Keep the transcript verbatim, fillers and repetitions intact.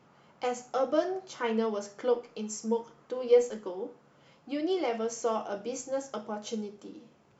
As urban China was cloaked in smoke two years ago Unilever saw a business opportunity